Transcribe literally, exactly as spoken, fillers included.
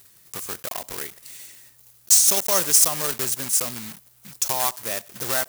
preferred to operate. So far this summer, there's been some talk that the Raptors